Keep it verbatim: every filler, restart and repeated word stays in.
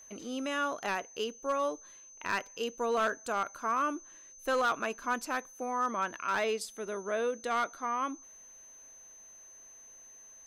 an email at april at april art dot com. Fill out my contact form on eyes for the road dot com.